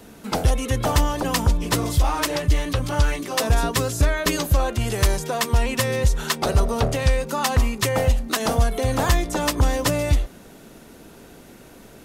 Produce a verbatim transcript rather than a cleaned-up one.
Daddy the dawn, no, it goes farther than the mind goes. That I will serve you for the rest of my days. I no go take holiday. Now you want the light up my way.